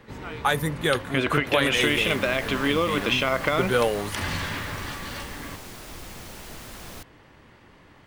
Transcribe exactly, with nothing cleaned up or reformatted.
I think, you know, here's a quick demonstration of the active reload with the shotgun. The Bills.